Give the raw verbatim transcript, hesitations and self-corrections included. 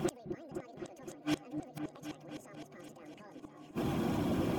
Anyway, mind the target after a top side, and really the extract when the sample is passed down the column.